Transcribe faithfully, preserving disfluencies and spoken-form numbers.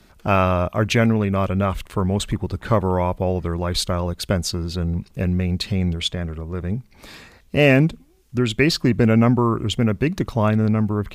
uh, are generally not enough for most people to cover up all of their lifestyle expenses and, and maintain their standard of living. And there's basically been a number, there's been a big decline in the number of